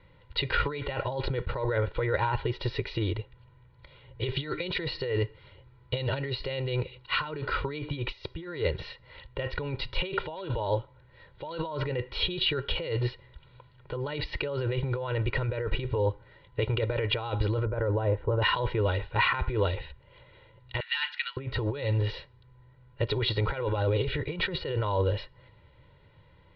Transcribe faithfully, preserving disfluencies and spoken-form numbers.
to create that ultimate program for your athletes to succeed. If you're interested in understanding how to create the experience that's going to take volleyball, volleyball is going to teach your kids the life skills that they can go on and become better people. They can get better jobs, live a better life, live a healthy life, a happy life. And that's going to lead to wins, that's, which is incredible, by the way. If you're interested in all of this,